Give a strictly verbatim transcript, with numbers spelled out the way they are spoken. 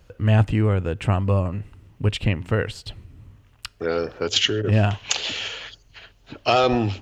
Matthew or the trombone? Which came first? Yeah, that's true. Yeah. Um,